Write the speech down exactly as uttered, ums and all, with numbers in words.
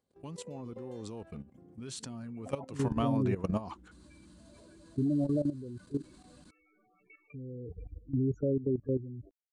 Once more the door was open, this time without the formality of a knock.